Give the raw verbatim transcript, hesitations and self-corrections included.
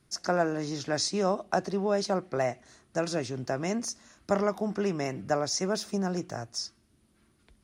que la legislació atribueix al ple dels ajuntaments per l'acompliment de les seves finalitats.